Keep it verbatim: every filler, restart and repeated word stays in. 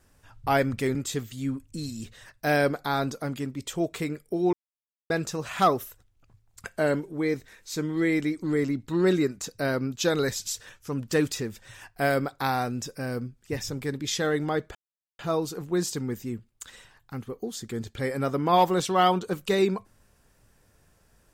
I'm going to view E, um, and I'm going to be talking all mental health um, with some really, really brilliant um, journalists from Dotive. Um, and um, yes, I'm going to be sharing my pearls of wisdom with you. And we're also going to play another marvellous round of Game